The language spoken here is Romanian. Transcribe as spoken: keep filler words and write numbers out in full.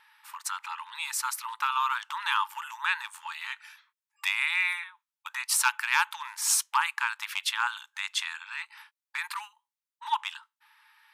forțat la România, s-a strămutat la oraș. Dom'le, a avut lumea nevoie de... Deci s-a creat un spike artificial de cerere pentru mobilă.